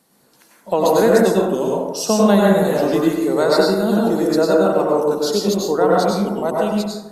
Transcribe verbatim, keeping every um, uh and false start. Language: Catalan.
Els drets d'autor són l'eina jurídica bàsica utilitzada per a la protecció dels programes informàtics